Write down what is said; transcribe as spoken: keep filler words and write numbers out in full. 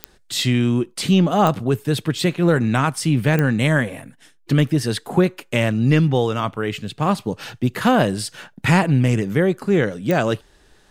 to team up with this particular Nazi veterinarian to make this as quick and nimble an operation as possible, because Patton made it very clear, yeah, like